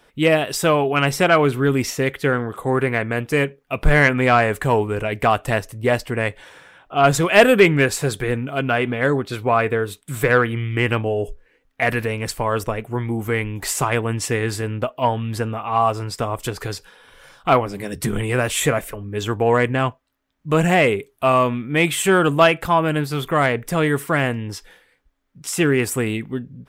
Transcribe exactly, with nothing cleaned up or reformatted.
Yeah, so when I said I was really sick during recording, I meant it. Apparently I have COVID. I got tested yesterday. Uh, so editing this has been a nightmare, which is why there's very minimal editing as far as, like, removing silences and the ums and the ahs and stuff, just because I wasn't going to do any of that shit. I feel miserable right now. But hey, um, make sure to like, comment, and subscribe. Tell your friends. Seriously, we're